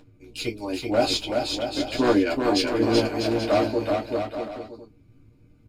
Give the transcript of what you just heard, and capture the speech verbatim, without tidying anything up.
King Lake West, West, Victoria, Victoria, Victoria, Victoria, Victoria, Victoria,